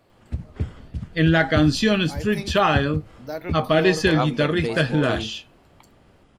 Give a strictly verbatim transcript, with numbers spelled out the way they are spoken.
En la canción "Street Child" aparece el guitarrista Slash.